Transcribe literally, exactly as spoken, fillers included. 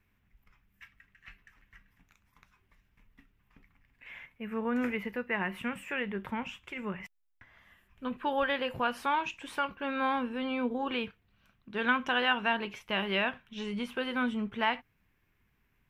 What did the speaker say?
Et vous renouvelez cette opération sur les deux tranches qu'il vous reste. Donc pour rouler les croissants, je suis tout simplement venue rouler de l'intérieur vers l'extérieur. Je les ai disposés dans une plaque.